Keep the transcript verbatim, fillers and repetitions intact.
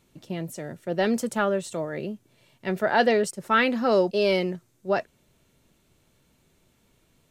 cancer, for them to tell their story, and for others to find hope in what